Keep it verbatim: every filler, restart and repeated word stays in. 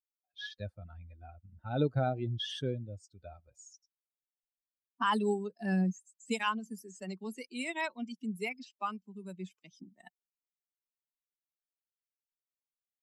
Stefan eingeladen. Hallo Karin, schön, dass du da bist. Hallo äh, Cyranus, es ist eine große Ehre und ich bin sehr gespannt, worüber wir sprechen werden.